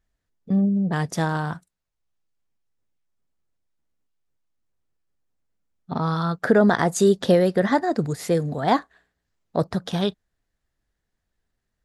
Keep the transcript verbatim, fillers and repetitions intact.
음, 맞아. 아, 그러면 아직 계획을 하나도 못 세운 거야? 어떻게 할?